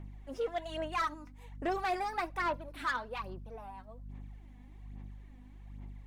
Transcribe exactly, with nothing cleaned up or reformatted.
ที่วันนี้หรือยังรู้ไหมเรื่องนั้นกลายเป็นข่าวใหญ่ไปแล้ว